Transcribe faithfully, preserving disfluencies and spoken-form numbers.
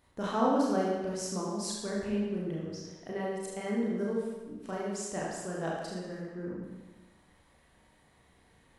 The hall was lighted by small, square-paned windows, and at its end a little flight of steps led up to their room.